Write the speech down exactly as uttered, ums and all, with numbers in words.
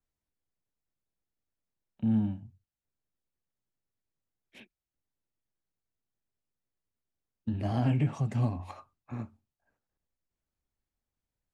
うん。なるほど。